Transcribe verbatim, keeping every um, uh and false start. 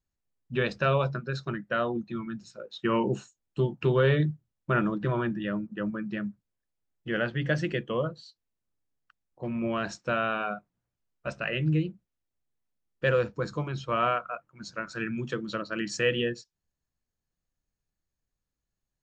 Yo he estado bastante desconectado últimamente, ¿sabes? Yo uf, tu- tuve, bueno, no últimamente, ya un, ya un buen tiempo. Yo las vi casi que todas, como hasta, hasta Endgame, pero después comenzó a, a- comenzaron a salir muchas, comenzaron a salir series.